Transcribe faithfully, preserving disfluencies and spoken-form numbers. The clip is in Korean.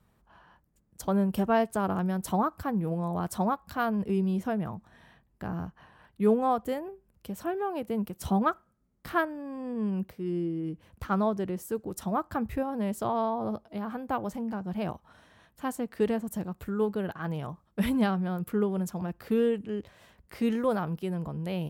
저는 개발자라면 정확한 용어와 정확한 의미 설명, 그러니까 용어든 이렇게 설명이든 이렇게 정확한 그 단어들을 쓰고 정확한 표현을 써야 한다고 생각을 해요. 사실 그래서 제가 블로그를 안 해요. 왜냐하면 블로그는 정말 글, 글로 남기는 건데